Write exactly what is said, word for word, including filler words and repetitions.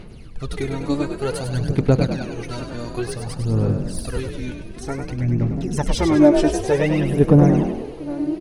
Podkierunkowe pracowne póki plakaty różne robią okolice strojki. Zapraszamy na przedstawienie w wykonaniu